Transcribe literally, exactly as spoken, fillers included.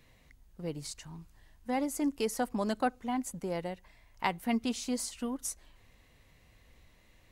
very strong. Whereas in case of monocot plants, there are adventitious roots.